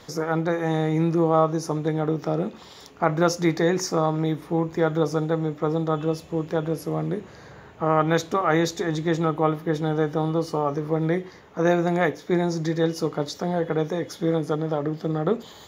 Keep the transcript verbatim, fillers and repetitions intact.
అంటే హిందూ అది సంథింగ్ అడుగుతారు. అడ్రస్ డీటెయిల్స్, మీ పూర్తి అడ్రస్ అంటే మీ ప్రజెంట్ అడ్రస్ పూర్తి అడ్రస్ ఇవ్వండి. నెక్స్ట్ హైయెస్ట్ ఎడ్యుకేషనల్ క్వాలిఫికేషన్ ఏదైతే ఉందో సో అది ఇవ్వండి. అదేవిధంగా ఎక్స్పీరియన్స్ డీటెయిల్స్, సో ఖచ్చితంగా ఇక్కడైతే ఎక్స్పీరియన్స్ అనేది అడుగుతున్నాడు.